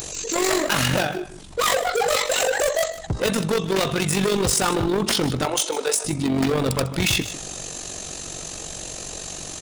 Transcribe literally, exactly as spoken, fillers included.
Этот год был определенно самым лучшим, потому что мы достигли миллиона подписчиков.